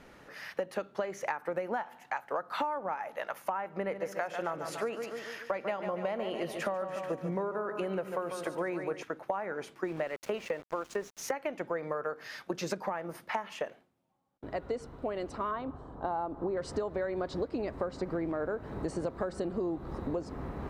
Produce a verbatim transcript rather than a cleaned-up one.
that took place after they left, after a car ride and a five-minute discussion on the street. Right now, Momeni is charged with murder in the first degree, which requires premeditation, versus second-degree murder, which is a crime of passion. At this point in time, um, we are still very much looking at first-degree murder. This is a person who was